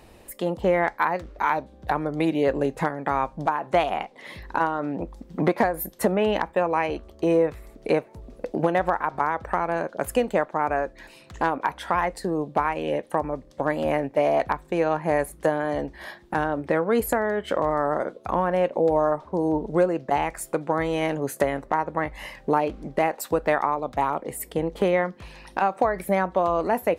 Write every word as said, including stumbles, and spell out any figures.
skincare, I, I, I'm immediately turned off by that. Um, because to me, I feel like if, if whenever I buy a product, a skincare product, um, I try to buy it from a brand that I feel has done um, their research or on it, or who really backs the brand, who stands by the brand. Like, that's what they're all about, is skincare. Uh, for example, let's say